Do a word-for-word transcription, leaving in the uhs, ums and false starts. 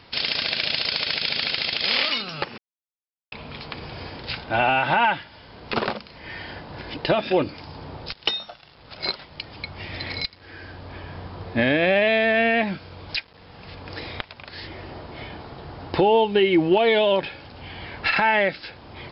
Aha! Tough one. Uh, pull the wild half